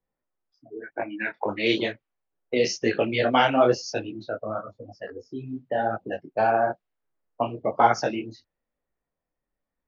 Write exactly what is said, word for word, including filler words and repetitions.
salir a caminar con ella. Este, con mi hermano a veces salimos a tomarnos una cervecita, a platicar. Con mi papá salimos